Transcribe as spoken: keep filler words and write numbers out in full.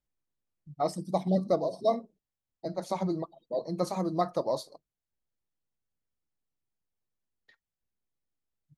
اصلا فتح مكتب اصلا. انت في صاحب المكتب، انت صاحب المكتب اصلا.